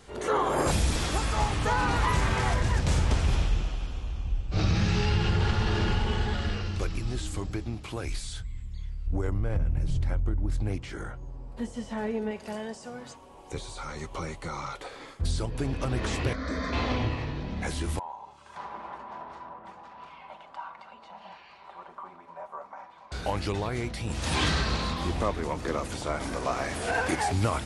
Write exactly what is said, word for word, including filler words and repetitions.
But in this forbidden place, where man has tampered with nature... This is how you make dinosaurs? This is how you play God. Something unexpected has evolved. They can talk to each other. To a degree we never imagined. On July eighteenth... You probably won't get off this island alive. It's not